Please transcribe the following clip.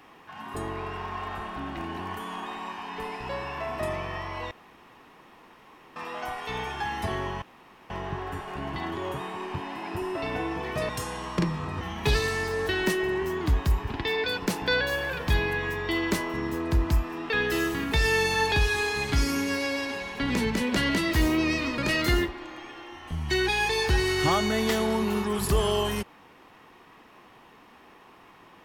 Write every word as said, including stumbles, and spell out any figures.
همه اون روزایی